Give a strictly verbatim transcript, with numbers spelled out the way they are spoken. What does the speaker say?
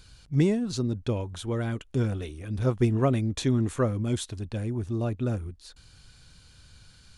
Mears and the dogs were out early and have been running to and fro most of the day with light loads.